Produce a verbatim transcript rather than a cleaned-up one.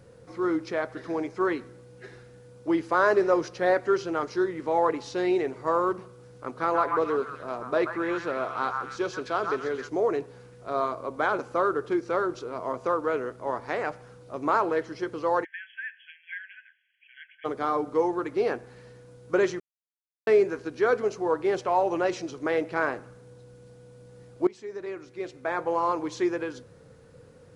through chapter twenty-three. We find in those chapters, and I'm sure you've already seen and heard, I'm kind of like Brother uh, Baker is, uh, I, just since I've been here this morning, uh, about a third or two-thirds, uh, or a third rather, or a half of my lectureship has already been said somewhere or another. I'm going to go over it again. But as you've seen that the judgments were against all the nations of mankind. We see that it was against Babylon. We see that it is